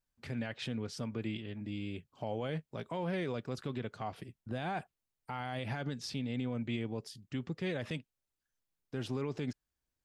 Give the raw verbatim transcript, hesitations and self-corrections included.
connection with somebody in the hallway, like, oh, hey, like, let's go get a coffee. That I haven't seen anyone be able to duplicate. I think there's little things